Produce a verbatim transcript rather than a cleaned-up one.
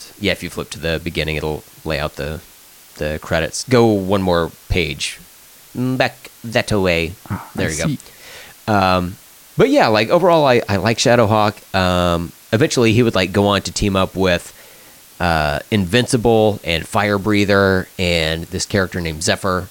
yeah, if you flip to the beginning, it'll lay out the the credits. Go one more page. Back that way. Ah, there I you see. go. Um, but yeah, like overall, I, I like Shadowhawk. Um, eventually, he would like go on to team up with uh, Invincible and Fire Breather and this character named Zephyr.